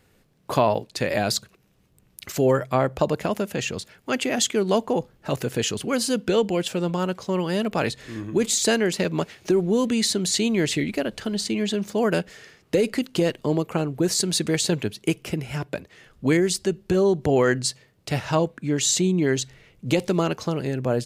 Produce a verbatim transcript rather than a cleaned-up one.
call to ask for our public health officials. Why don't you ask your local health officials? Where's the billboards for the monoclonal antibodies? Mm-hmm. Which centers have mo- There will be some seniors here. You got a ton of seniors in Florida. They could get Omicron with some severe symptoms. It can happen. Where's the billboards to help your seniors get the monoclonal antibodies,